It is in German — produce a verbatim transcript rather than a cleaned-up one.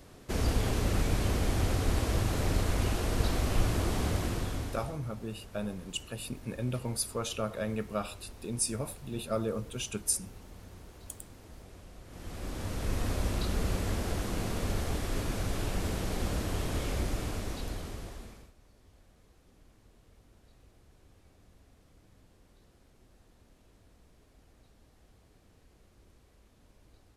Darum habe ich einen entsprechenden Änderungsvorschlag eingebracht, den Sie hoffentlich alle unterstützen.